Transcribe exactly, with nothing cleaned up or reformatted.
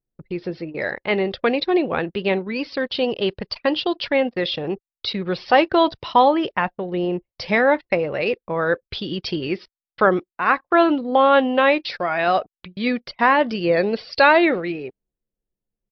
pieces a year, and in twenty twenty-one began researching a potential transition to recycled polyethylene terephthalate, or P E Ts, from acrylonitrile butadiene styrene.